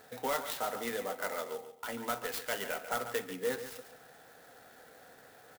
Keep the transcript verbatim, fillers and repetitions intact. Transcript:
Lekuak sarbide bakarra du, hainbat eskailera tarte bidez